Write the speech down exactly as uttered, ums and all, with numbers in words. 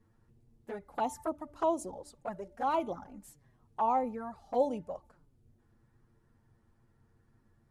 The request for proposals, or the guidelines, are your holy book.